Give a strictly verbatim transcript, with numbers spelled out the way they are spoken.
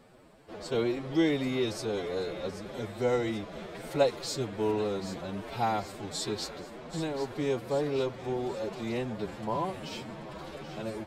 So it really is a, a, a very flexible and, and powerful system. And it will be available at the end of March, and it will